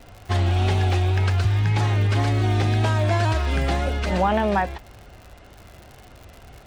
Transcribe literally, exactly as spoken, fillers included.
One of my